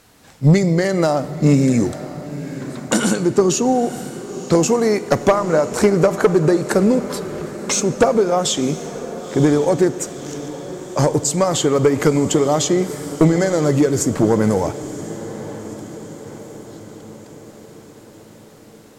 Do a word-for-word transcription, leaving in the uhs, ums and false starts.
ממנה יהיו. ותרשו, תרשו לי הפעם להתחיל דווקא בדייקנות פשוטה ברש"י, כדי לראות את העוצמה של הדייקנות של רש"י, וממנה נגיע לסיפור המנורה.